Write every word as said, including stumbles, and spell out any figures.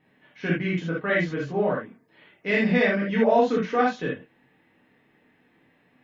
should be to the praise of his glory. In him you also trusted,